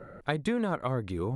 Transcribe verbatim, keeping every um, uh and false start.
I do not argue.